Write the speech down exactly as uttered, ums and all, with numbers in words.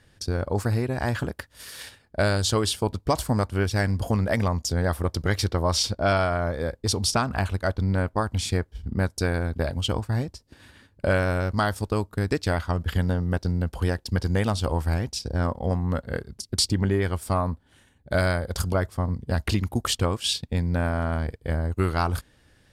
uh, overheden eigenlijk. Uh, zo is bijvoorbeeld het platform dat we zijn begonnen in Engeland, uh, ja, voordat de Brexit er was, uh, is ontstaan eigenlijk uit een uh, partnership met uh, de Engelse overheid. Uh, maar bijvoorbeeld ook uh, dit jaar gaan we beginnen met een project met de Nederlandse overheid uh, om uh, het, het stimuleren van uh, het gebruik van ja, clean cook stoves in uh, uh, rurale